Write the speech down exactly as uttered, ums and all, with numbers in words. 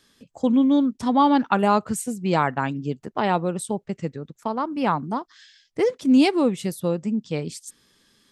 Konunun tamamen alakasız bir yerden girdi. Bayağı böyle sohbet ediyorduk falan bir anda. Dedim ki niye böyle bir şey söyledin ki? İşte